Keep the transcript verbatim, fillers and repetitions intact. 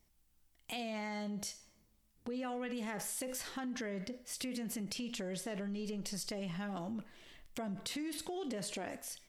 And we already have six hundred students and teachers that are needing to stay home from two school districts